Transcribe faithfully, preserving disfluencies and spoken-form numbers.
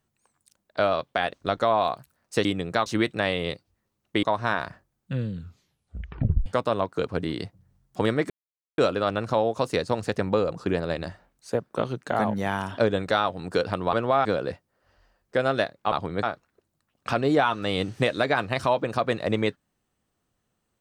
เอ่อแปดแล้วก็เศรษฐีหนึ่งเก้าชีวิตในปีเก้าห้าอืมก็ตอนเราเกิดพอดีผมยังไม่เกิดเลยตอนนั้นเขาเขาเสียช่วงเซปเทมเบอร์คือเดือนอะไรนะเซปก็คือเก้ากันยาเออเดือนเก้าผมเกิดธันวาเป็นว่าเกิดเลยก็นั่นแหละเอาผมไม่คำนิยามในเน็ตแล้วกันให้เขาเป็นเขาเป็นแอนิเมต